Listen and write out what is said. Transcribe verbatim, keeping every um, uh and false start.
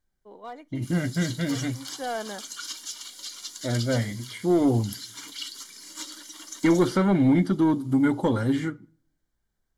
Olha que insana. É, velho, tipo, eu gostava muito do, do meu colégio.